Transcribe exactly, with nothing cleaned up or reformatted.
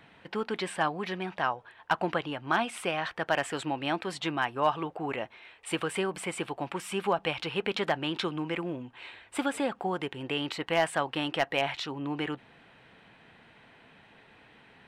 Instituto de Saúde Mental, a companhia mais certa para seus momentos de maior loucura. Se você é obsessivo-compulsivo, aperte repetidamente o número um. Se você é codependente, peça a alguém que aperte o número